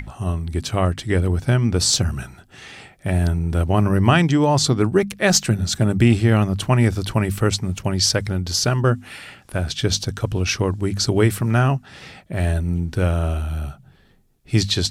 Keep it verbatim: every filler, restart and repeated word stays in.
on guitar together with him, The Sermon. And I want to remind you also that Rick Estrin is going to be here on the twentieth, the twenty-first, and the twenty-second of December. That's just a couple of short weeks away from now. And uh, he's just